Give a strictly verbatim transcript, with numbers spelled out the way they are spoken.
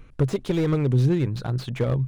"Particularly among the Brazilians," answered Joe.